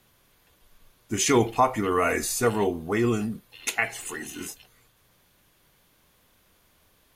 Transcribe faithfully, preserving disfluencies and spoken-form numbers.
The show popularized several Whalen catchphrases.